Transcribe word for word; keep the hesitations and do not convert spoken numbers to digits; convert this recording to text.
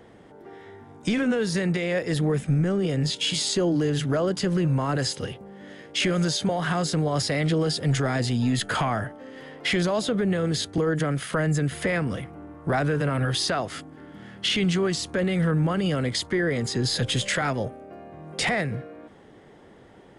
Even though Zendaya is worth millions, she still lives relatively modestly. She owns a small house in Los Angeles and drives a used car. She has also been known to splurge on friends and family, rather than on herself. She enjoys spending her money on experiences such as travel. ten.